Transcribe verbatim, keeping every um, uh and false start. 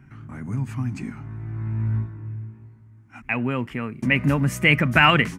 I will find you. I will kill you. Make no mistake about it.